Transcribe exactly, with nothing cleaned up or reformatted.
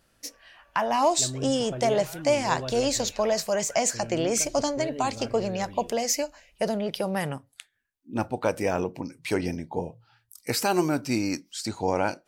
αλλά ως η τελευταία και ίσως πολλές φορές έσχατη λύση όταν δεν υπάρχει οικογενειακό πλαίσιο για τον ηλικιωμένο. Να πω κάτι άλλο που είναι πιο γενικό. Αισθάνομαι ότι στη χώρα